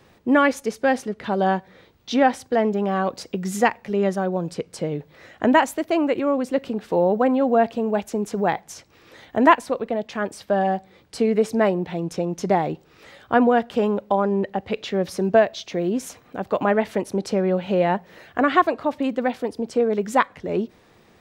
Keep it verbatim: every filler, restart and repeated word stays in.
Nice dispersal of colour, just blending out exactly as I want it to. And that's the thing that you're always looking for when you're working wet into wet. And that's what we're going to transfer to this main painting today. I'm working on a picture of some birch trees. I've got my reference material here, and I haven't copied the reference material exactly,